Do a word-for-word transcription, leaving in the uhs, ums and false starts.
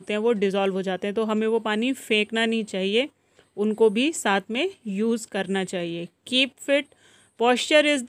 हैं वो डिज़ोल्व हो जाते हैं, तो हमें वो पानी फेंकना नहीं चाहिए, उनको भी साथ में यूज़ करना चाहिए। Keep fit, posture is